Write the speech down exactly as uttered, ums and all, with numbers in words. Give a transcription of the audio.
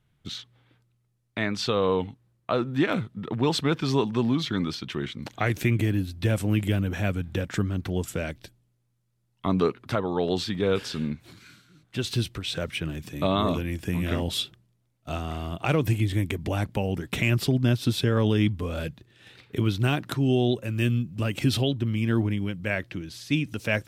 And so, uh, yeah, Will Smith is the, the loser in this situation. I think it is definitely going to have a detrimental effect on the type of roles he gets and just his perception, I think, uh, more than anything okay. else. Uh, I don't think he's going to get blackballed or canceled necessarily, but it was not cool. And then, like, his whole demeanor when he went back to his seat, the fact